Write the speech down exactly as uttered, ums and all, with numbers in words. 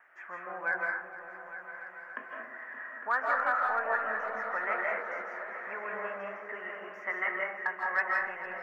to remove her. Once you have all your insects collected, you will need to select a correct finish.